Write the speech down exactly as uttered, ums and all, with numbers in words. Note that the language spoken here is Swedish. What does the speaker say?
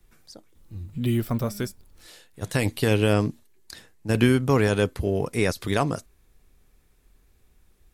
Så. Mm. Det är ju fantastiskt. Jag tänker, när du började på E S-programmet,